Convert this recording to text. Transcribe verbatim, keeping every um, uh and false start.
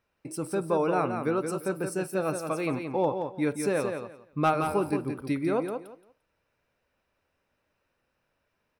צופה בעולם ולא צופה בספר הספרים או יוצר מערכות דדוקטיביות,